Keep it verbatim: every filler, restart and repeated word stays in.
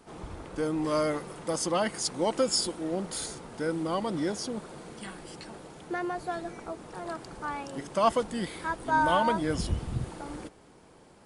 Denn äh, das Reich Gottes und den Namen Jesu? Ja, ich glaube. Mama soll doch auch noch rein. Ich tafel dich Papa. Im Namen Jesu.